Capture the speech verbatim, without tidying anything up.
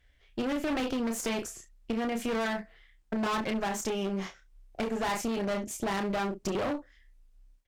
Even if you're making mistakes, even if you're not investing exactly in the slam dunk deal,